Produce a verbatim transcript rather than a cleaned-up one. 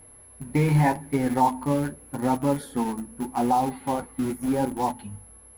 They have a rocker rubber sole to allow for easier walking.